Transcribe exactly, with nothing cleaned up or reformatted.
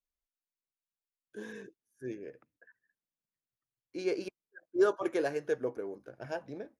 Sí. Y y es divertido porque la gente lo pregunta. Ajá, dime.